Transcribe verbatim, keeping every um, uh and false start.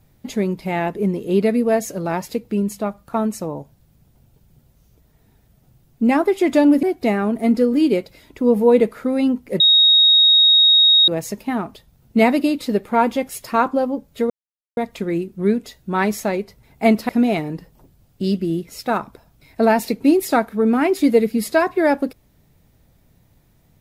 Monitoring tab in the A W S Elastic Beanstalk console. Now that you're done with it, down and delete it to avoid accruing a A W S account. Navigate to the project's top-level directory, root my site, and type command E B stop. Elastic Beanstalk reminds you that if you stop your application,